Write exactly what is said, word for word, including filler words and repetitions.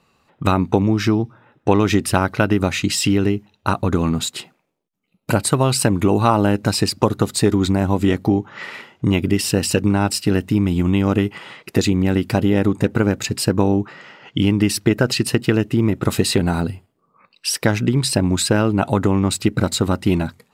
vám pomůžu položit základy vaší síly a odolnosti. Pracoval jsem dlouhá léta se sportovci různého věku, někdy se sedmnáctiletými juniory, kteří měli kariéru teprve před sebou, jindy s třicetiletými profesionály. S každým jsem musel na odolnosti pracovat jinak.